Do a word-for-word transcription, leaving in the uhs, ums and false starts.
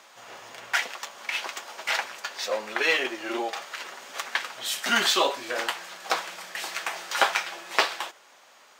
Ik zal hem leren, die Rob. Een spuugzat die zijn.